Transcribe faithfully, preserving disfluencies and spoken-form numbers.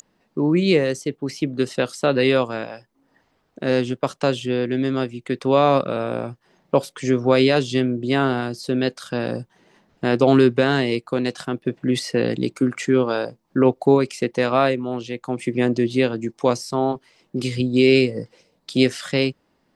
Oui, heu, c'est possible de faire ça. D'ailleurs, heu heu, je partage, heu, le même avis que toi. Heu, lorsque je voyage, j'aime bien, heu, se mettre, heu heu, dans le bain et connaître un peu plus, heu, les cultures, heu, locaux et cetera et manger, comme tu viens de dire, du poisson grillé, heu, qui est frais.